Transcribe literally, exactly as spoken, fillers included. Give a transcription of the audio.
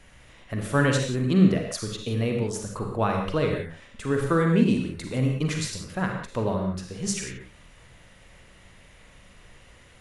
and furnished with an index which enables the Kokwai player to refer immediately to any interesting fact belonging to the history.